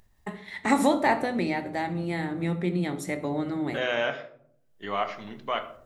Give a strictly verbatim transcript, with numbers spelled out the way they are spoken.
a votar também, a dar a minha, minha opinião, se é bom ou não é. É, eu acho muito bacana.